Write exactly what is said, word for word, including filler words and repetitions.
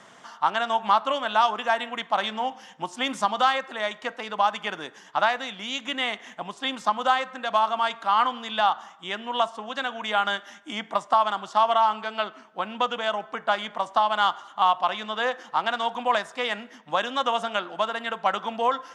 അങ്ങനെ നോക്ക് മാത്രവുമല്ല ഒരു കാര്യം കൂടി പറയുന്നു, മുസ്ലിം സമുദായത്തിലെ ഐക്യത്തെ ഇത് ബാധിക്കരുത്. അതായത് ലീഗിനെ മുസ്ലിം സമുദായത്തിൻ്റെ ഭാഗമായി കാണുന്നില്ല എന്നുള്ള സൂചന കൂടിയാണ് ഈ പ്രസ്താവന. മുഷാവറ അംഗങ്ങൾ ഒൻപത് പേർ ഒപ്പിട്ട ഈ പ്രസ്താവന പറയുന്നത്. അങ്ങനെ നോക്കുമ്പോൾ എസ് കെ എൻ വരുന്ന ദിവസങ്ങൾ ഉപതെരഞ്ഞെടുപ്പ് അടുക്കുമ്പോൾ